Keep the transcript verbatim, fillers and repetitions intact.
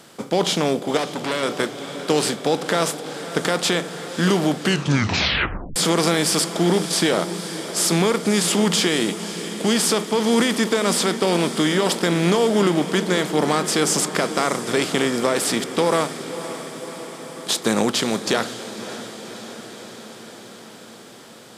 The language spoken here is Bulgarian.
започнало, когато гледате този подкаст, така че любопитни, свързани с корупция, смъртни случаи, кои са фаворитите на световното и още много любопитна информация с Катар две хиляди двадесет и втора, ще научим от тях.